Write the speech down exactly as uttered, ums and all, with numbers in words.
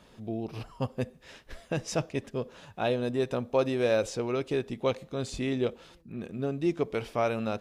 burro. So che tu hai una dieta un po' diversa, volevo chiederti qualche consiglio, n- non dico per fare una